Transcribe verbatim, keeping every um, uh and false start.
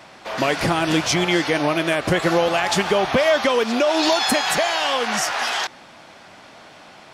Mike Conley Junior again running that pick and roll action. Gobert going no look to Towns.